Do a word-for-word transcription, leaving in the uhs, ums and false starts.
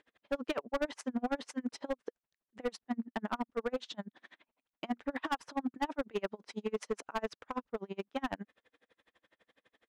He'll get worse and worse until there's been an operation, and perhaps he'll never be able to use his eyes properly again.